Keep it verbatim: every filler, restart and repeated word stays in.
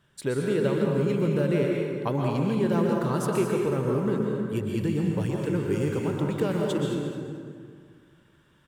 சில இருந்து ஏதாவது மெயில் வந்தாலே அவங்க இன்னும் ஏதாவது காசு கேட்க போறாங்களோன்னு என் இதயம் பயத்துல வேகமா துடிக்க ஆரம்பிச்சிருது.